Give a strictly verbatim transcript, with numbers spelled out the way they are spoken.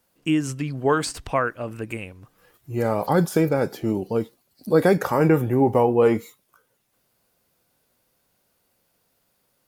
is the worst part of the game. Yeah, I'd say that too. Like, like I kind of knew about like